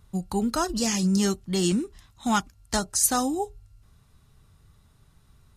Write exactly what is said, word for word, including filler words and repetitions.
cũng có vài nhược điểm hoặc tật xấu.